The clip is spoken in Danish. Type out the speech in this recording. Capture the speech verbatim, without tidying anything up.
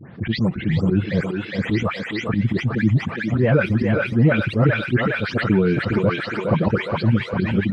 Det er noget, det er noget, at flytter, fordi det er altså, det er altså, det er altså, det er altså, det er altså, det er altså, det er altså, det er altså, det er altså, det er altså,